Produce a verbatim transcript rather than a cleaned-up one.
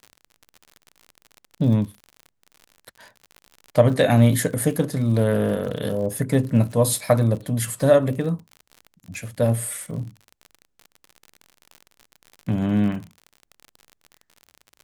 مم. طب انت يعني ش- فكرة ال آه، فكرة انك توصل حاجة اللابتوب دي شفتها قبل كده؟ شفتها في. مم.